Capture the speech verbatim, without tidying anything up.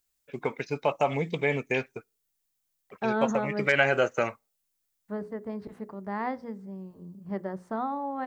Porque eu preciso passar muito bem no texto. Eu preciso passar Aham, muito mas bem na redação. você tem dificuldades em redação ou